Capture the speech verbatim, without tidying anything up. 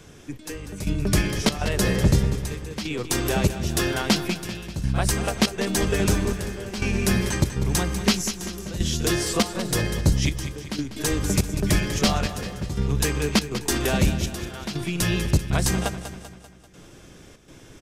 Mas trata de modelo numa triste esta soare și tăți picioare nu te grăbi oricum de aici vini mai sunt